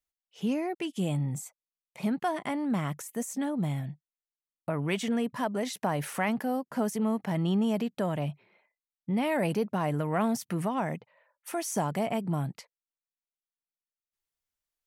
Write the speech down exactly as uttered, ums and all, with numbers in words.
Here begins Pimpa and Max the Snowman, originally published by Franco Cosimo Panini Editore, narrated by Laurence Bouvard for Saga Egmont.